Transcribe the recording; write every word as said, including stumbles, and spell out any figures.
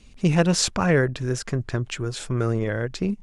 He had aspired to this contemptuous familiarity,